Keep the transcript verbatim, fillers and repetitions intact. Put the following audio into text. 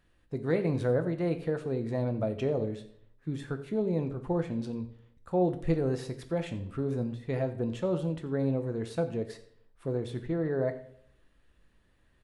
The gratings are every day carefully examined by jailers, whose Herculean proportions and cold, pitiless expression prove them to have been chosen to reign over their subjects for their superior act